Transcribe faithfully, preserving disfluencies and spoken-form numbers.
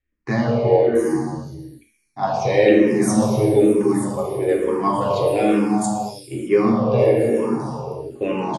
por hacer, digamos, un concurso de forma personal y yo opté por como